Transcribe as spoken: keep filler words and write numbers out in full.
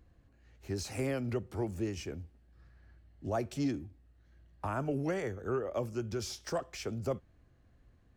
His hand of provision. Like you, I'm aware of the destruction, the